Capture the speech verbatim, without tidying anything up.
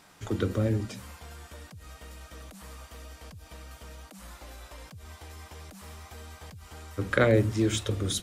добавить. ВК ай ди, чтобы